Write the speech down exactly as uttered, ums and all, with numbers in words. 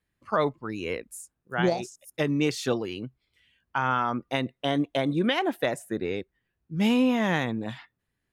appropriate, right? Yes. Initially. Um, and, and, and you manifested it, man.